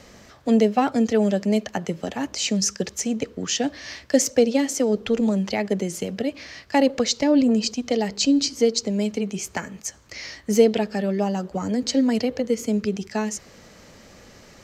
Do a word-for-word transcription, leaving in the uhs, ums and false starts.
undeva între un răgnet adevărat și un scârțâi de ușă, că speriase o turmă întreagă de zebre care pășteau liniștite la cincizeci de metri distanță. Zebra care o lua la goană cel mai repede se împiedica